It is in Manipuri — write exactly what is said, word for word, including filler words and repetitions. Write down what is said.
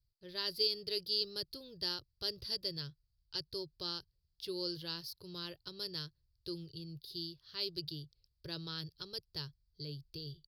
ꯔꯥꯖꯦꯟꯗ꯭ꯔꯒꯤ ꯃꯇꯨꯡꯗ ꯄꯟꯊꯗꯅ ꯑꯇꯣꯞꯄ ꯆꯣꯜ ꯔꯥꯖꯀꯨꯃꯥꯔ ꯑꯃꯅ ꯇꯨꯡ ꯏꯟꯈꯤ ꯍꯥꯏꯕꯒꯤ ꯄ꯭ꯔꯃꯥꯟ ꯑꯃꯠꯇ ꯂꯩꯇꯦ꯫